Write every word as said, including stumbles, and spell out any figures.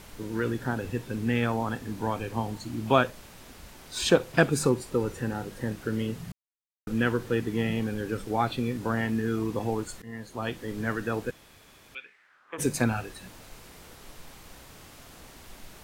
really kind of hit the nail on it and brought it home to you. But episode's still a ten out of ten for me. I've never played the game, and they're just watching it brand new, the whole experience, like they've never dealt it. It's a ten out of ten.